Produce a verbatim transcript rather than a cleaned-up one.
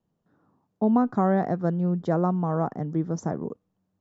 Omar Khayyam Avenue Jalan Molek and Riverside Road